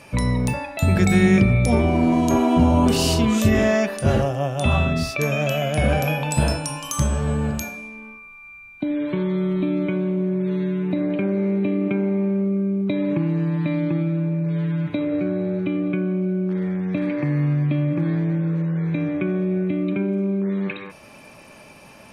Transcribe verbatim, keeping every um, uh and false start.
Gdy uśmiecha się.